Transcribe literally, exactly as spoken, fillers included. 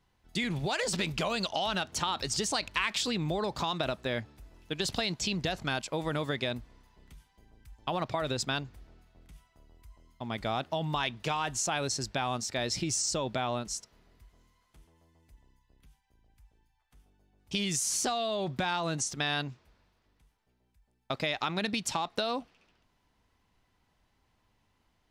Dude, what has been going on up top? It's just like actually Mortal Kombat up there. They're just playing team deathmatch over and over again. I want a part of this, man. Oh my god. Oh my god, Silas is balanced, guys. He's so balanced. He's so balanced, man. Okay, I'm gonna be top, though.